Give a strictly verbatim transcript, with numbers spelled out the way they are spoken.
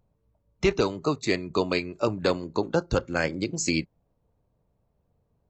Tiếp tục câu chuyện của mình, ông Đồng cũng đã thuật lại những gì